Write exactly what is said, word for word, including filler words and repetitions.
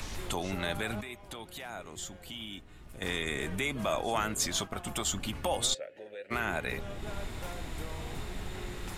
un verdetto chiaro su chi eh, debba o anzi soprattutto su chi possa governare